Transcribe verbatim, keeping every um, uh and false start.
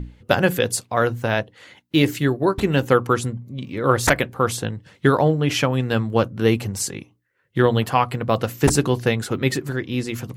benefits are that if you're working in a third person or a second person, you're only showing them what they can see. You're only talking about the physical thing, so it makes it very easy for the